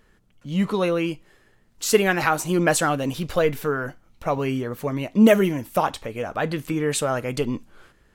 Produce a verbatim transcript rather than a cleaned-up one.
ukulele sitting around the house, and he would mess around with it, and he played for probably a year before me. I never even thought to pick it up. I did theater, so I like I didn't